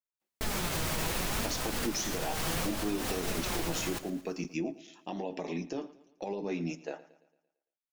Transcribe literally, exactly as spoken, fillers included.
Es pot considerar un producte de transformació competitiu amb la perlita o la bainita.